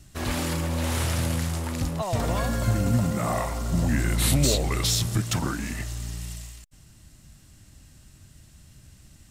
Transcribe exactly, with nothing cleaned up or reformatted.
Luna with flawless victory.